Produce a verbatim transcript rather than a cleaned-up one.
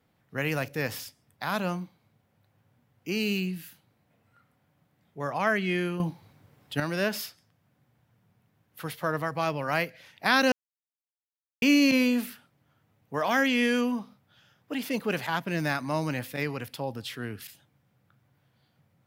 Ready? Like this. Adam, Eve, where are you? Do you remember this? First part of our Bible, right? Adam, Eve, where are you? What do you think would have happened in that moment if they would have told the truth?